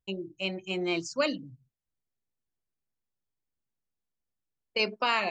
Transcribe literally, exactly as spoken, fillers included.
en, en, en el sueldo. Te paga